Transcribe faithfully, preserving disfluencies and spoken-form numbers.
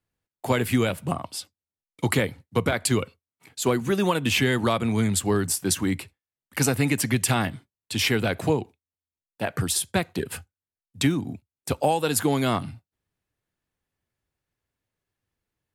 quite a few F-bombs. Okay, but back to it. So I really wanted to share Robin Williams' words this week because I think it's a good time to share that quote, that perspective, due to all that is going on.